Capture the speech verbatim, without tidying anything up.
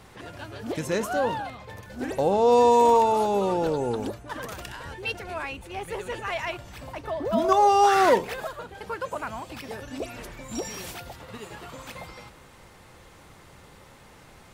¿Qué es esto? ¡Oh! Meteorites. Yes, yes, yes. I, I, I call. Oh. ¡No! ¿Cuál toco, no?